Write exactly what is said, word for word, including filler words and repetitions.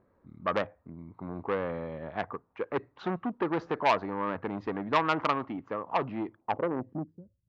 Vabbè, mhmm, comunque ecco, cioè e son tutte queste cose che devo mettere insieme. Vi do un'altra notizia: oggi a